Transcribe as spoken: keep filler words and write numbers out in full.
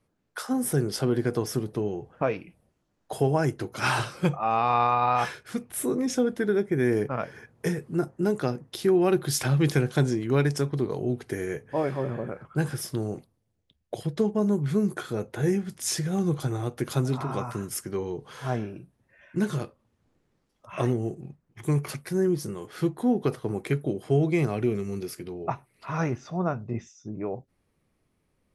関西の喋り方をすると、はい。怖いとかあ普通に喋ってるだけで、あ、はい。え、な、なんか気を悪くしたみたいな感じで言われちゃうことが多くて、はいはいはいはい。なんかその、言葉の文化がだいぶ違うのかなって感じるとこがあったんであすけど、あ、はい。なんか、あはい。の、僕の勝手なイメージの福岡とかも結構方言あるように思うんですけど、あ、はい、そうなんですよ。